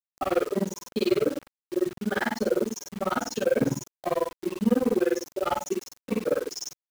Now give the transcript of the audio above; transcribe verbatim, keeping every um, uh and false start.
are instilled with matters masters of the universe classic figures.